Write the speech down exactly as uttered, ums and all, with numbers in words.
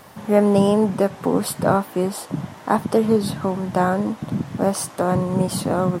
Renamed the post office after his hometown, Weston, Missouri.